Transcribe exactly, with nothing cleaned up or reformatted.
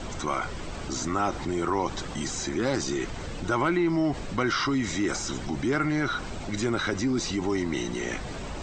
Знатный род и связи давали ему большой вес в губерниях, где находилось его имение.